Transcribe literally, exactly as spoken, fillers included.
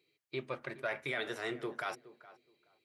y pues prácticamente estás en tu casa.